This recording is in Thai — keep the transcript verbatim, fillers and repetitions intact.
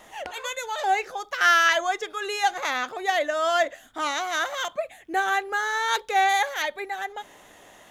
แล้วก็นึกว่าเฮ้ยเขาตายเว้ยฉันก็เรียกหาเขาใหญ่เลยหาหาหาไปนานมากแกหายไปนานมาก